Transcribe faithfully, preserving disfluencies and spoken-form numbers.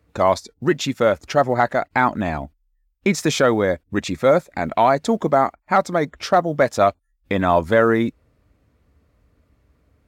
podcast, Richie Firth Travel Hacker, out now. It's the show where Richie Firth and I talk about how to make travel better in our very